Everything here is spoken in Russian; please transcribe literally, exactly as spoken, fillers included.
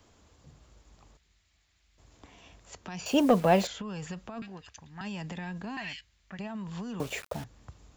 спасибо большое за погодку моя дорогая прям выручка